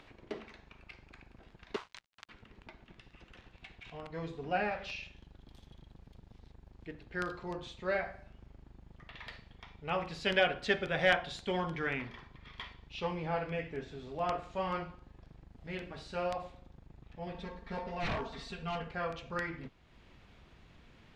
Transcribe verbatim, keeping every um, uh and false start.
On goes the latch. Get the paracord strap. And I like to send out a tip of the hat to Storm Drain. Show me how to make this. It was a lot of fun. Made it myself. Only took a couple hours just sitting on the couch braiding.